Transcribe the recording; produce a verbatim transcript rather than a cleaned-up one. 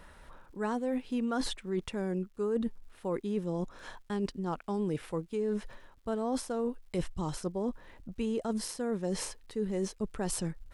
Rather, he must return good for evil, and not only forgive, but also, if possible, be of service to his oppressor.